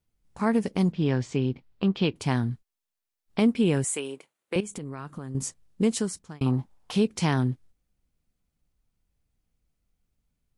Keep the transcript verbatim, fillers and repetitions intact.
Part of N P O Seed, in Cape Town. N P O Seed, based in Rocklands, Mitchell's Plain, Cape Town.